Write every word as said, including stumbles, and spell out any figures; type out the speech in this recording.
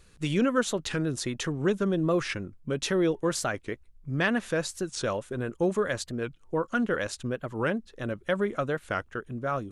The universal tendency to rhythm and motion, material or psychic, manifests itself in an overestimate or underestimate of rent and of every other factor in value.